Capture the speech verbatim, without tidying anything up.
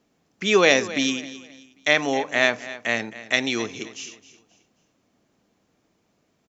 P O S B, M O F, and N U H.